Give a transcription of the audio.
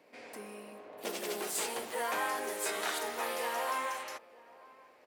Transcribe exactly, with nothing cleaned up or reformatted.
Ты, навсегда, надежда моя.